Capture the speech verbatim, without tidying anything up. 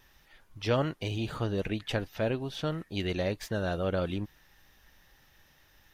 John es hijo de Richard Ferguson y de la ex nadadora olímpica Jane Ferguson.